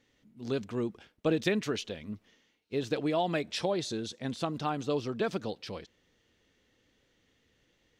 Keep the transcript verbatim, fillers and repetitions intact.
live group. But it's interesting is that we all make choices, and sometimes those are difficult choices.